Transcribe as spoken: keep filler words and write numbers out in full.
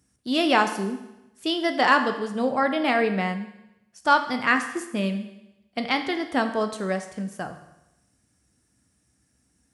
Ieyasu, seeing that the abbot was no ordinary man, stopped and asked his name, and entered the temple to rest himself.